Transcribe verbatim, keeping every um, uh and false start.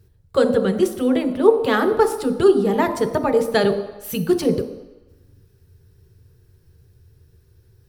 కొంతమంది స్టూడెంట్లు క్యాంపస్ చుట్టూ ఎలా చెత్త పడేస్తారో, సిగ్గుచేటు.